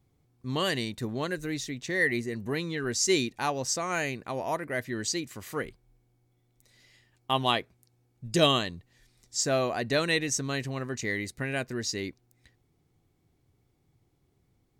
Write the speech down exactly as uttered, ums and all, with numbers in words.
money to one of these three charities and bring your receipt, I will sign, I will autograph your receipt for free. I'm like, done. So I donated some money to one of our charities, printed out the receipt.